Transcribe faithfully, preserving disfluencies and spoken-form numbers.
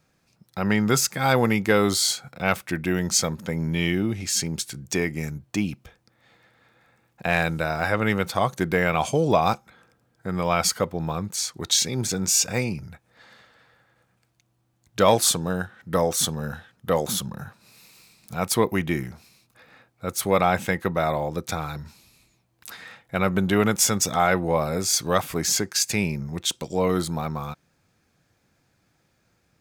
I mean, this guy, when he goes after doing something new, he seems to dig in deep. And uh, I haven't even talked to Dan a whole lot in the last couple months, which seems insane. Dulcimer, dulcimer, dulcimer. That's what we do. That's what I think about all the time. And I've been doing it since I was roughly sixteen, which blows my mind.